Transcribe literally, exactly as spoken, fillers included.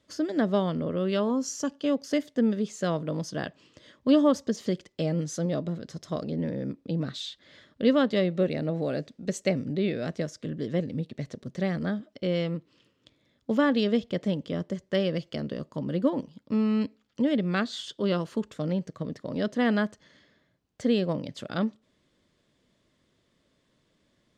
också mina vanor och jag sackar också efter med vissa av dem och sådär. Och jag har specifikt en som jag behöver ta tag i nu i mars. Och det var att jag i början av året bestämde ju att jag skulle bli väldigt mycket bättre på att träna. Eh, och varje vecka tänker jag att detta är veckan då jag kommer igång. Mm, nu är det mars och jag har fortfarande inte kommit igång. Jag har tränat tre gånger tror jag.